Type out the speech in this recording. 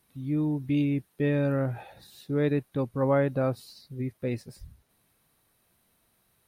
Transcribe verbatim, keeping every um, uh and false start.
you be persuaded to provide us with passes?